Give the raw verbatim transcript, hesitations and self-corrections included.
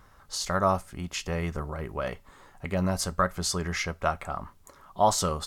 Start off each day the right way. Again, that's at breakfast leadership dot com. Also,